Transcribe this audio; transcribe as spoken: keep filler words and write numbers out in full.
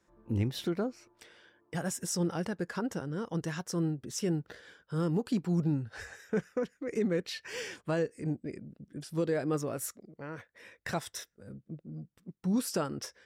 Nimmst du das? Ja, das ist so ein alter Bekannter, ne? Und der hat so ein bisschen äh, Muckibuden-Image, weil in, es wurde ja immer so als äh, Kraft äh, boosternd